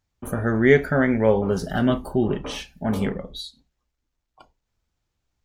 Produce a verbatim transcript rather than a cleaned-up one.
for her recurring role as Emma Coolidge on Heroes.